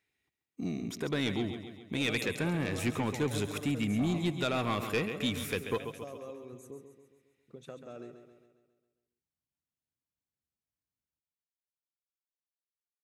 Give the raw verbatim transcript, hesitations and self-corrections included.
Hmm, c'était bien beau. Mais avec le temps, ce vieux compte-là vous a coûté des milliers de dollars en frais, puis vous faites pas.